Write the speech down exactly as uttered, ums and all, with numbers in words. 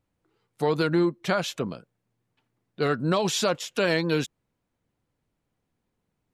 for the New Testament. There's no such thing as